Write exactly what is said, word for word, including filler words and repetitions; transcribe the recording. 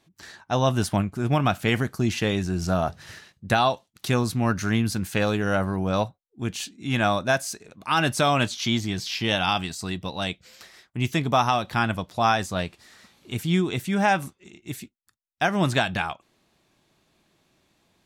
I love this one. One of my favorite cliches is uh, doubt kills more dreams than failure ever will, which, you know, that's on its own. It's cheesy as shit, obviously. But like when you think about how it kind of applies, like if you if you have if you, everyone's got doubt.